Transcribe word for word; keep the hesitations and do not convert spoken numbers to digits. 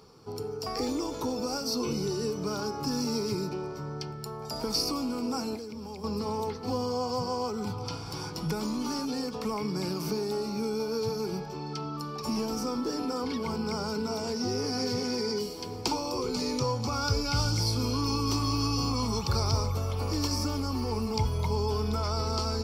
Personne n'a le monopole d'amener les plans merveilleux. Yazambe na mwana na ye Polilo baya suka Izana monoko na